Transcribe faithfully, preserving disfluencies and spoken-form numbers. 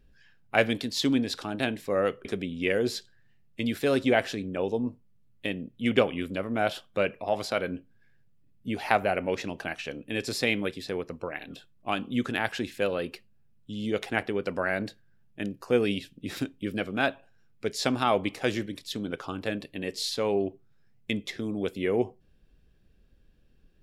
I've been consuming this content for, it could be years, and you feel like you actually know them, and you don't, you've never met, but all of a sudden you have that emotional connection. And it's the same, like you said, with the brand. On you can actually feel like you're connected with the brand, and clearly you, you've never met, but somehow because you've been consuming the content and it's so in tune with you,